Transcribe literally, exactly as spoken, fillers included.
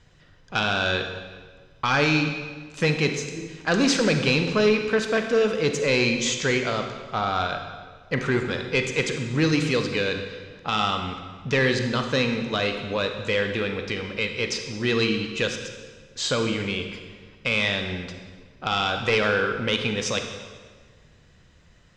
Uh, I think it's, at least from a gameplay perspective, it's a straight up uh, improvement. It's it's really feels good. Um, there is nothing like what they're doing with Doom. It, it's really just so unique, and uh, they are making this like